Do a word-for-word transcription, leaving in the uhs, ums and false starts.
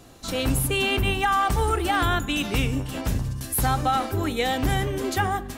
Şemsiyeli yağmur yağabilir, sabah uyanınca